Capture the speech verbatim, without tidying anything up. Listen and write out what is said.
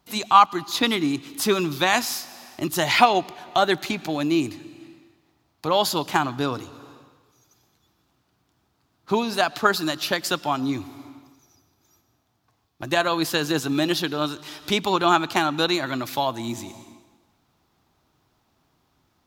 the opportunity to invest and to help other people in need, but also accountability. Who is that person that checks up on you? My dad always says this, a minister doesn't, people who don't have accountability are gonna fall the easy.